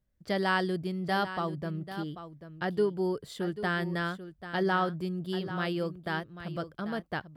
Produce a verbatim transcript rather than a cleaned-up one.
ꯖꯂꯥꯂꯨꯗꯗꯤꯟꯗ ꯄꯥꯎꯗꯝꯈꯤ, ꯑꯗꯨꯕꯨ ꯁꯨꯜꯇꯥꯟꯅ ꯑꯂꯥꯎꯗꯗꯤꯟꯒꯤ ꯃꯥꯢꯌꯣꯛꯇ ꯊꯕꯛ ꯑꯃꯇ